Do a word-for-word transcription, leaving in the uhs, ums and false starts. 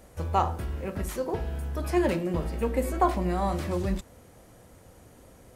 이렇게 쓰고 또 책을 읽는 거지. 이렇게 쓰다 보면 결국엔